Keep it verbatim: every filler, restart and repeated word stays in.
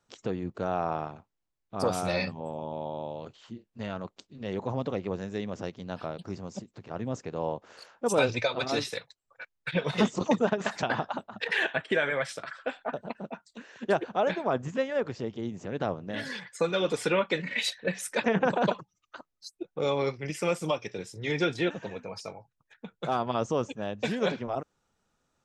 木というか、あそうですね。の、ひね、あの、きね、横浜とか行けば全然今最近なんかクリスマス時ありますけど、やっぱ、さんじかん待ちであ、したよ。あ、そうなんですか。諦めました。いや、あれでも事前予約しちゃいけばいいんですよね、多分ね。そんなことするわけないじゃないですか。もう、もうクリスマスマーケットです。入場自由かと思ってましたもん。あ、まあそうですね。じゅうの時もある